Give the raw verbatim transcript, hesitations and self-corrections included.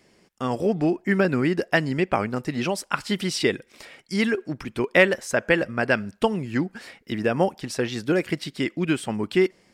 Un robot humanoïde animé par une intelligence artificielle. Il, ou plutôt elle, s'appelle Madame Tang Yu. Évidemment, qu'il s'agisse de la critiquer ou de s'en moquer,